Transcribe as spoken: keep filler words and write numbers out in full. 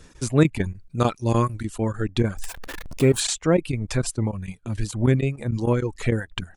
Missus Lincoln, not long before her death, gave striking testimony of his winning and loyal character.